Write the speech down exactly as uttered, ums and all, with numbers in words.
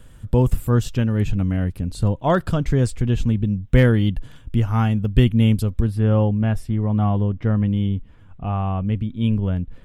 both first-generation Americans. So our country has traditionally been buried behind the big names of Brazil, Messi, Ronaldo, Germany, uh, maybe England.